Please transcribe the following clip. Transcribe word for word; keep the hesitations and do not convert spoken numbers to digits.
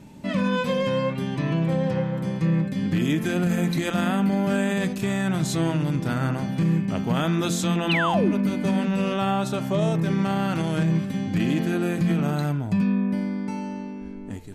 Ditele che l'amo e che non sono lontano, ma quando sono morto con la sua foto in mano, e ditele che l'amo